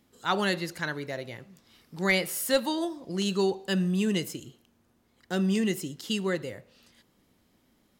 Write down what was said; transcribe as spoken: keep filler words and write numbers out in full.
I want to just kind of read that again. Grant civil legal immunity. Immunity, keyword there.